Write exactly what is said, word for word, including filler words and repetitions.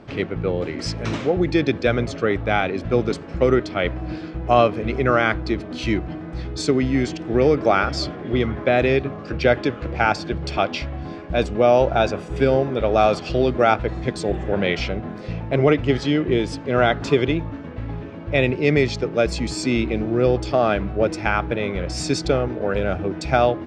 capabilities. And what we did to demonstrate that is build this prototype of an interactive cube. So we used Gorilla Glass, we embedded projective capacitive touch, as well as a film that allows holographic pixel formation. And what it gives you is interactivity and an image that lets you see in real time what's happening in a system or in a hotel.